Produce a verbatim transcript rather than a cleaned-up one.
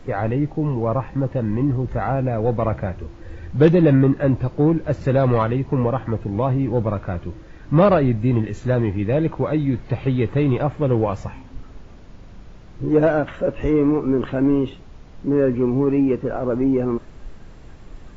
عليكم ورحمة منه تعالى وبركاته، بدلا من أن تقول السلام عليكم ورحمة الله وبركاته. ما رأي الدين الإسلامي في ذلك، وأي التحيتين أفضل وأصح؟ يا أخ فتحي مؤمن خميس من الجمهورية العربية